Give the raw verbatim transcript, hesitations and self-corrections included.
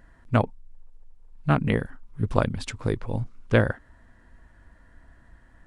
"No, not near," replied Mister Claypole. "There."